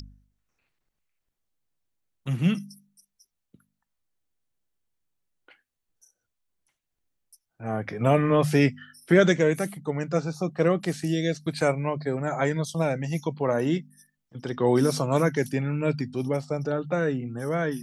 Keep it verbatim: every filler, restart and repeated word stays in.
Uh-huh. Ah, ok. No, no, no, sí. Fíjate que ahorita que comentas eso, creo que sí llegué a escuchar, ¿no? Que una, hay una zona de México por ahí, entre Coahuila y Sonora, que tienen una altitud bastante alta y neva y